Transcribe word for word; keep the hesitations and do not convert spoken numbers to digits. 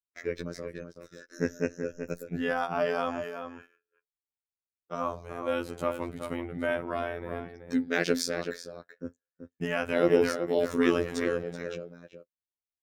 Reaction myself again. Yeah, I um, I um. Oh man, that is a tough one between Matt Ryan and dude. Matchups suck. Yeah, they're all, all three like terrible matchup.